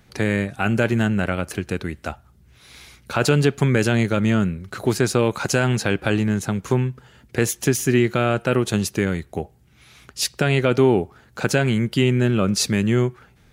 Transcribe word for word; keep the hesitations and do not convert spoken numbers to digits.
돼 안달이 난 나라 같을 때도 있다. 가전제품 매장에 가면 그곳에서 가장 잘 팔리는 상품 베스트 쓰리가 따로 전시되어 있고 식당에 가도 가장 인기 있는 런치 메뉴